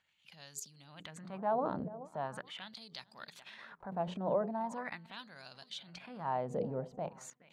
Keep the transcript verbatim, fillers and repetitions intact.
Because, you know, it doesn't take that long, says Shantae Duckworth, professional organizer and founder of Shantaeize Your Space.